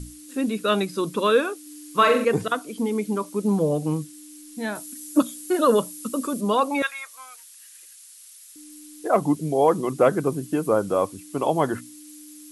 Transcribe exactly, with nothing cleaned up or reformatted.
finde ich gar nicht so toll, weil jetzt sage ich nämlich noch Guten Morgen. Ja. So, guten Morgen, ihr Lieben. Ja, guten Morgen und danke, dass ich hier sein darf. Ich bin auch mal gespannt.